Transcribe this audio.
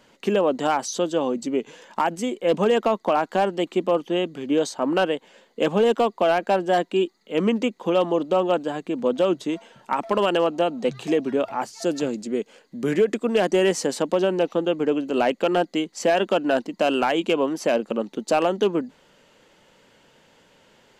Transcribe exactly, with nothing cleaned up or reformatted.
देखिले मध्य आश्चर्य होइजिबे। आज एभली एक कलाकार देखि पड़ुथे वीडियो सामना रे एभली एक कलाकार जहाँकि एमिटी खोल मृदंग जहाँकि बजाउछि आपण माने मध्य देखिले वीडियो आश्चर्य होइजिबे। वीडियोटी को निहाती शेष पर्यंत देखंतु। वीडियो को लाइक करना शेयर करना लाइक एवं शेयर करंतु। चलंतु